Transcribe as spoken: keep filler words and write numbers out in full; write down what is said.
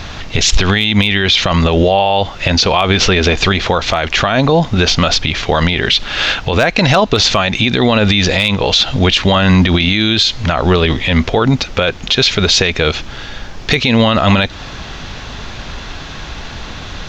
It's three meters from the wall, and so obviously as a three, four, five triangle, this must be four meters. Well, that can help us find either one of these angles. Which one do we use? Not really important, but just for the sake of picking one, I'm going to